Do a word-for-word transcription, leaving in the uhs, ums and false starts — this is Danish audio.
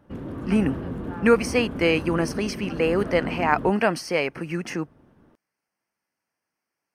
lige nu. Nu har vi set uh, Jonas Risvig lave den her ungdomsserie på YouTube.